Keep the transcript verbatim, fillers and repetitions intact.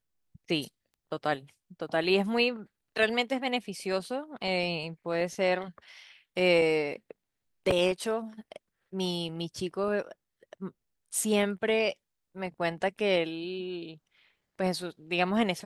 Sí, total, total. Y es muy, realmente es beneficioso. Eh, puede ser, eh, de hecho, mi, mi chico eh, m- siempre me cuenta que él, pues, en sus- digamos, en esos